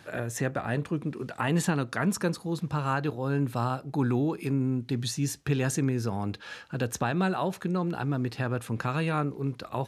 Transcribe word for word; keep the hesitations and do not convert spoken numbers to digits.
äh, sehr beeindruckend. Und eine seiner ganz, ganz großen Paraderollen war Golot in Debussys Pelléas et Mélisande. Hat er zweimal aufgenommen, einmal mit Herbert von Karajan und auch